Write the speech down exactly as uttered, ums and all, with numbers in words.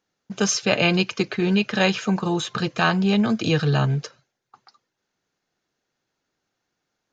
Das Vereinigte Königreich von Großbritannien und Irland.